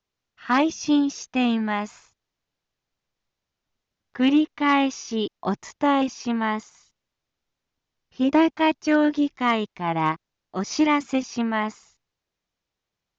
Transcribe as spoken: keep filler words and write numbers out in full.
配信しています。繰り返しお伝えします。日高町議会からお知らせします。